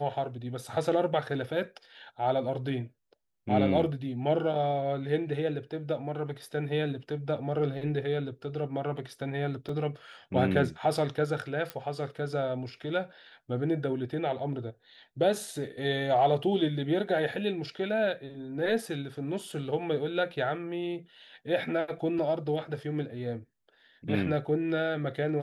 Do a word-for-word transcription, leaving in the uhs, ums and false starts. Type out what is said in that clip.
حرب دي، بس حصل اربع خلافات على الارضين، على امم. الارض دي. مره الهند هي اللي بتبدا، مره باكستان هي اللي بتبدا، مره الهند هي اللي بتضرب، مره باكستان هي اللي بتضرب، وهكذا. امم. حصل كذا خلاف وحصل كذا مشكله ما بين الدولتين على الامر ده. بس آه، على طول اللي بيرجع يحل المشكله الناس اللي في النص، اللي هم يقول لك يا عمي احنا كنا ارض واحده في يوم من الايام، احنا امم. كنا مكان